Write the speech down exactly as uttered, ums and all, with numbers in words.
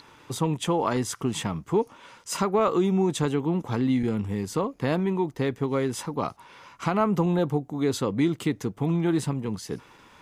송초 아이스쿨 샴푸, 사과 의무자조금 관리위원회에서 대한민국 대표과일 사과, 하남 동네 복국에서 밀키트 복요리 삼 종 세트,